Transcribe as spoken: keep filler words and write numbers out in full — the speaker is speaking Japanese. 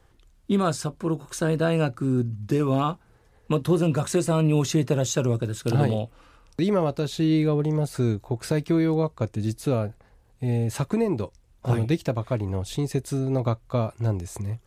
今札幌国際大学では、まあ、当然学生さんに教えてらっしゃるわけですけれども、はい、今私がおります国際教養学科って実は、えー、昨年度あのできたばかりの新設の学科なんですね。